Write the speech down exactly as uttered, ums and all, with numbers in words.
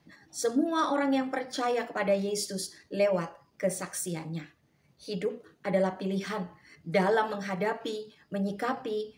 semua orang yang percaya kepada Yesus lewat kesaksiannya. Hidup adalah pilihan dalam menghadapi, menyikapi,